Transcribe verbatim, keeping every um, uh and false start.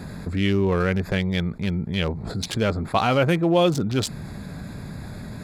review or anything in, in, you know, since two thousand five, I think it was, and just